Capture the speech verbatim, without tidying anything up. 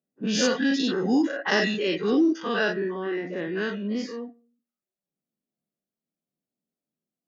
Plusieurs petits groupes habitaient donc probablement à l'intérieur d'une maison.